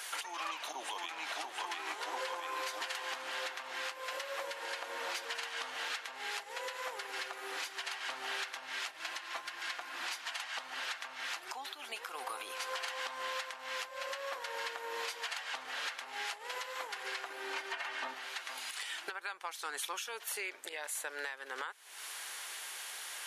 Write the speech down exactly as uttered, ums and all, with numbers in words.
Втórny krugowy, krugowy, krugowy. Kulturni krugovi. Dobar dan, poštovani slušalci, ja sam Nevena Mat.